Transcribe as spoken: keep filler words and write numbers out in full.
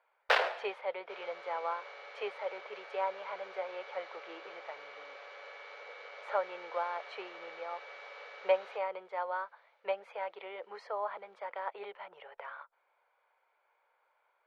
제사를 드리는 자와 제사를 드리지 아니하는 자의 결국이 일반이니 선인과 죄인이며 맹세하는 자와 맹세하기를 무서워하는 자가 일반이로다.